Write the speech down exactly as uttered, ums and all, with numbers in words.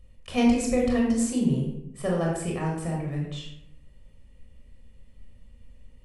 "Can't you spare time to see me?" said Alexey Alexandrovitch.